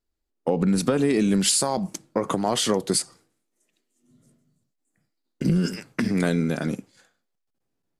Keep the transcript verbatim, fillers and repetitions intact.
هو بالنسبة لي اللي مش صعب رقم عشرة وتسعة. لأن يعني